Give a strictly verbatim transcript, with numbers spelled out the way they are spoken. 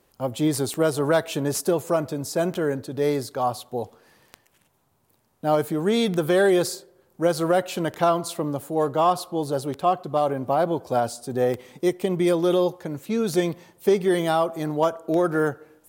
of Jesus' resurrection is still front and center in today's gospel. Now, if you read the various resurrection accounts from the four Gospels, as we talked about in Bible class today, it can be a little confusing figuring out in what order